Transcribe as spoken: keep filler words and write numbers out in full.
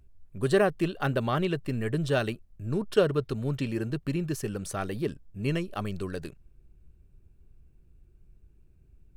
குஜராத்தில் அந்த மாநிலத்தின் நெடுஞ்சாலை நூற்று அறுபத்து மூன்றில் இருந்து பிரிந்து செல்லும் சாலையில் நினை அமைந்துள்ளது.